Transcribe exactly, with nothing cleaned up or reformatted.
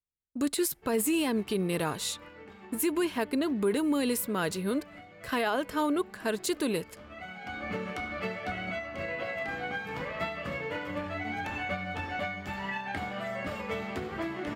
بہٕ چھس پزی امہ کنۍ نراش ز بہٕ ہیٚکہٕ نہٕ بٕڑٕ مٲلس ماجہ ہنٛد خیال تھاونک خرچہٕ تُلتھ۔